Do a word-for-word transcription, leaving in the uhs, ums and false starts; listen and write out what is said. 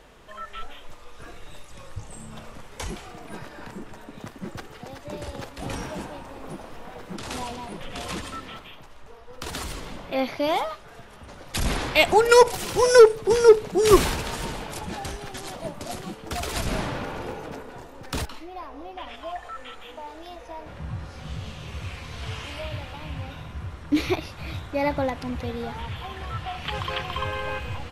¿Eje? Eh, un noob, un noob, un noob, un noob. Mira, mira, yo para mí es algo. Y ahora con la tontería.